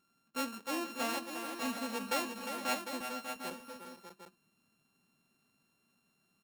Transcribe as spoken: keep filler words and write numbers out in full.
Dig deeper into the big practices.